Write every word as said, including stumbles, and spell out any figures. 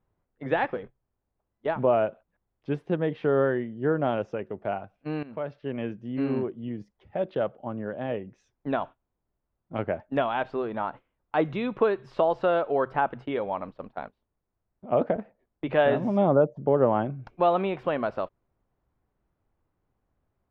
Exactly. Yeah. But just to make sure you're not a psychopath, mm. the question is, do you mm. use ketchup on your eggs? No. Okay. No, absolutely not. I do put salsa or tapatio on them sometimes. Okay. Because I don't know, that's borderline. Well, let me explain myself.